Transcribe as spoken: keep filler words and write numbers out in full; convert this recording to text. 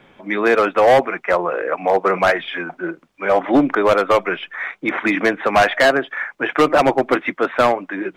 mil euros da obra, que ela é uma obra mais de maior volume, que agora as obras infelizmente são mais caras, mas pronto, há uma comparticipação de